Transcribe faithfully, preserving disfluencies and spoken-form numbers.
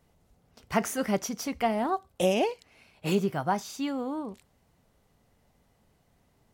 박수 같이 칠까요? 에? 에리가 왔시오.